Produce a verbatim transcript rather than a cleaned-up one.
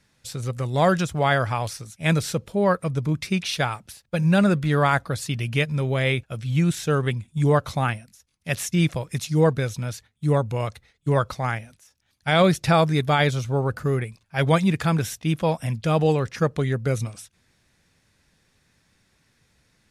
of the largest wirehouses and the support of the boutique shops, but none of the bureaucracy to get in the way of you serving your clients. At Stifel, it's your business, your book, your clients. I always tell the advisors we're recruiting, I want you to come to Stifel and double or triple your business.